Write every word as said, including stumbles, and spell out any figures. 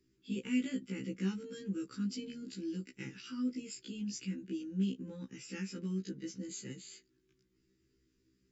He added that the government will continue to look at how these schemes can be made more accessible to businesses.